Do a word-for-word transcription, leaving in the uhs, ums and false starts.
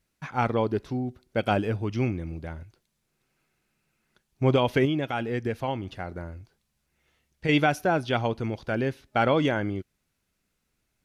اراده توپ به قلعه هجوم نمودند. مدافعین قلعه دفاع می کردند. پیوسته از جهات مختلف برای امیر